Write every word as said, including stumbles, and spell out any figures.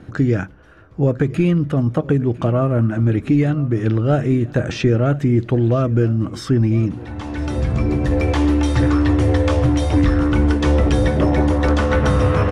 تركيا. وبكين تنتقد قرارا أمريكيا بإلغاء تأشيرات طلاب صينيين.